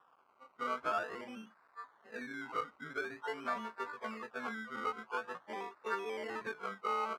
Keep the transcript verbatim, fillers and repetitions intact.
Trata el el el el